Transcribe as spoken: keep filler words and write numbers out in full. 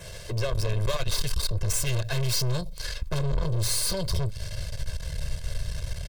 Eh bien, vous allez le voir, les chiffres sont assez hallucinants. Pas moins de cent trente